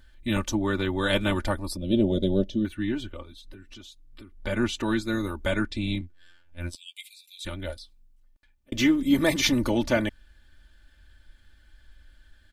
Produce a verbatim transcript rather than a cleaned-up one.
you know, to where they were. Ed and I were talking about this in the video, where they were two or three years ago. There's just there are better stories there. They're a better team, and it's because of those young guys. You you mentioned goaltending.